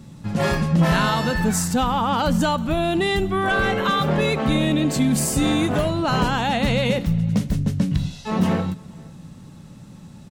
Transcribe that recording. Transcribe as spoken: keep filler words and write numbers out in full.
Now that the stars are burning bright, I'm beginning to see the light.